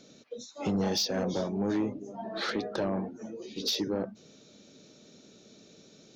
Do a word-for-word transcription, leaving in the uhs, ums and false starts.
inyeshyamba muri freetown ikiba